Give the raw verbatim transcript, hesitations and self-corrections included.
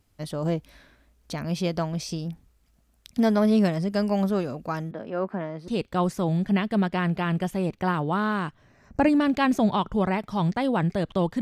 的时候会讲一些东西，那东西可能是跟工作有关的，有可能是เขตเกาสงคณะกรรมการการเกษตรกล่าวว่าปริมาณการส่งออกถั่วแระของไต้หวันเติบโตขึ้น